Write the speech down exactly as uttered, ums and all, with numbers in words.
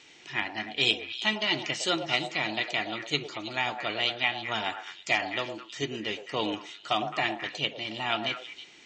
ผ่านั่นเองทางด้านกระทรวงแผนการและการลงทุนของลาวก็รายงานว่าการลงทุนโดยตรงของต่างประเทศในลาวใน